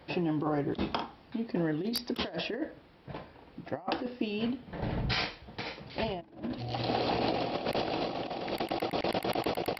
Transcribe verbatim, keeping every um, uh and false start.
embroidery. You can release the pressure, drop the feed, and